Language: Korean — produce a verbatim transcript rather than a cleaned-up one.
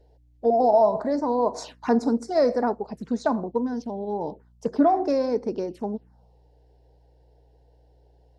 어어어. 그래서 반 전체 애들하고 같이 도시락 먹으면서 이제 그런 게 되게 정,